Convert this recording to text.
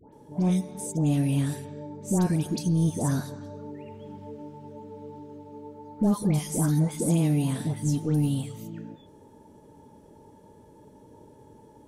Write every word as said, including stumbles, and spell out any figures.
Next area, starting to ease up. Focus on this area as you breathe.